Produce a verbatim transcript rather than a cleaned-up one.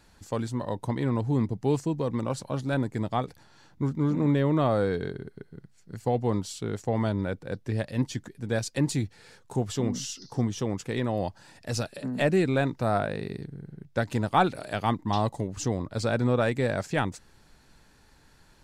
for ligesom at komme ind under huden på både fodbold, men også, også landet generelt. Nu, nu, nu nævner øh, forbundsformanden, at, at det her anti, deres antikorruptionskommission skal ind over. Altså, mm. er det et land, der, der generelt er ramt meget af korruption? Altså, er det noget, der ikke er fjernt?